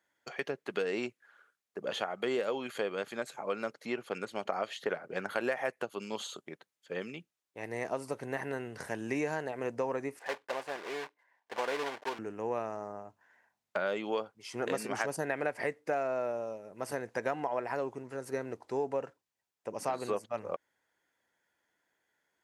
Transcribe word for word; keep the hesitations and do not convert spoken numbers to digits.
حتت تبقى إيه، تبقى شعبية أوي، فيبقى في ناس حوالينا كتير، فالناس ما تعرفش تلعب، يعني خلّيها حتّة في النُص كده، فاهمني؟ يعني قصدك إن إحنا نخلّيها نعمل الدورة دي في حتّة مثلًا إيه، تبقى قريبة من كُلّه، اللي هو أيوه، مش م لإن مثلًا ما مش حد مثلًا نعملها في حتّة مثلًا التجمُّع والّا حاجة ويكون في ناس جاية من أكتوبر، تبقى صعب بالضبط بالنسبة لهم. آه.